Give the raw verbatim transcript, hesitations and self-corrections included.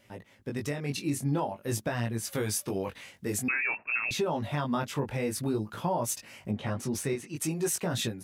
but the damage is not as bad as first thought. There's no information on how much repairs will cost, and council says it's in discussions